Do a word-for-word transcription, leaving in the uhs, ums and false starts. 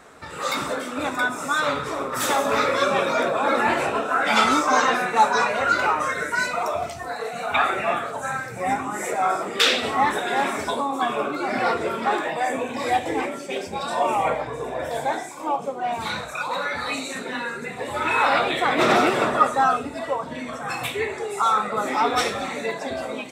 Um, but I want to give you the attention.